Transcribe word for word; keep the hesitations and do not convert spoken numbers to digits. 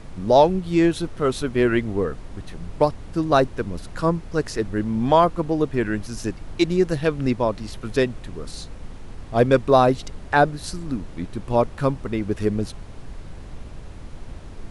Long years of persevering work, which have brought to light the most complex and remarkable appearances that any of the heavenly bodies present to us. I am obliged absolutely to part company with him as